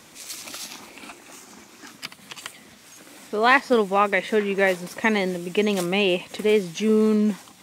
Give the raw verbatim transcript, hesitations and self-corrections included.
The last little vlog I showed you guys was kind of in the beginning of May. Today's June